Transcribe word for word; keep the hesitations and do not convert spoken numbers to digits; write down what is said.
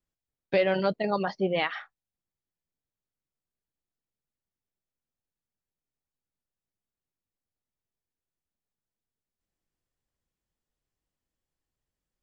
pero no tengo más idea.